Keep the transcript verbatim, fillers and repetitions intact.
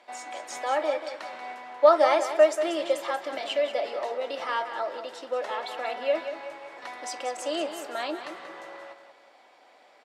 Let's get started. Well guys, firstly you just have to make sure that you already have L E D keyboard apps right here. As you can see, it's mine.